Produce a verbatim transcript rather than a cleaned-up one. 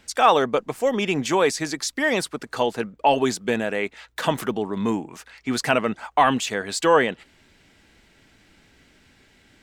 scholar, but before meeting Joyce, his experience with the cult had always been at a comfortable remove. He was kind of an armchair historian.